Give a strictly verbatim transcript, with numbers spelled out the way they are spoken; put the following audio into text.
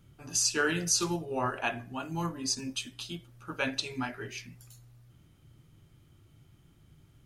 The Syrian civil war added one more reason to keep preventing migration.